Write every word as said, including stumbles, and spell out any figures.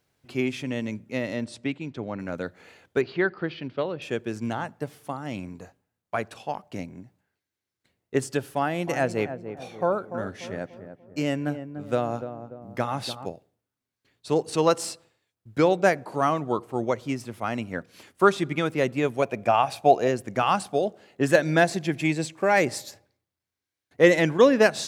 and, and speaking to one another. But here, Christian fellowship is not defined by talking. It's defined as a partnership in the gospel. So, so let's build that groundwork for what he's defining here. First, you begin with the idea of what the gospel is. The gospel is that message of Jesus Christ. And, and really that